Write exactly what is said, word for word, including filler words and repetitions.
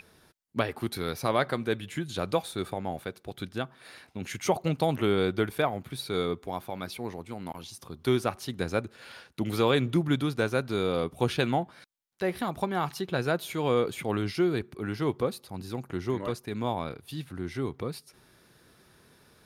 Bah, écoute, heu, ça va comme d'habitude. J'adore ce format, en fait, pour tout te dire. Donc je suis toujours content de le de le faire. En plus, heu, pour information, aujourd'hui, on enregistre deux articles d'Azad. Donc vous aurez une double dose d'Azad, heu, prochainement. Tu as écrit un premier article, Azad, sur, heu, sur le jeu et le jeu au poste, en disant que le jeu au Ouais. poste est mort, heu, vive le jeu au poste.